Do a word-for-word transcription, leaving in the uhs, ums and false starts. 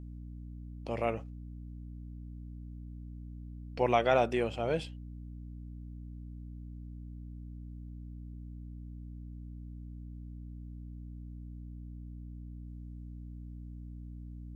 Todo raro. Por la cara, tío, ¿sabes?